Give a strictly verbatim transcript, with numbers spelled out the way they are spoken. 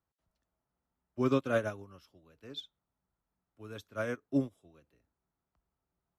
¿Puedo traer algunos juguetes? Puedes traer un juguete.